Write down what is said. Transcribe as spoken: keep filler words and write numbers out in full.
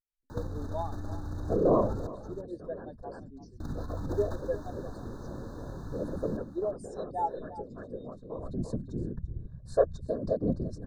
We want. You don't respect my constitution. You don't respect my constitution. You don't seek out integration. Such integrity is